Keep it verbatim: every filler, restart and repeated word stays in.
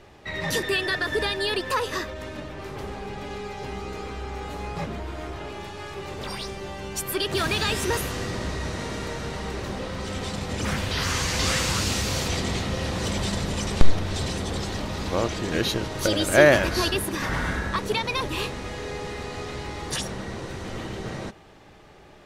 拠点が爆弾により大破。出撃お願いします。Well, munitions badass.